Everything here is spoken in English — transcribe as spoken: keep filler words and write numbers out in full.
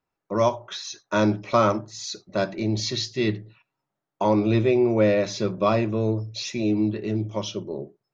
rocks and plants that insisted on living where survival seemed impossible.